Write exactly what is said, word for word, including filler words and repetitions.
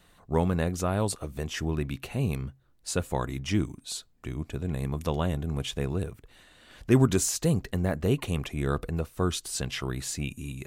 Roman exiles eventually became Sephardi Jews, due to the name of the land in which they lived. They were distinct in that they came to Europe in the first century C E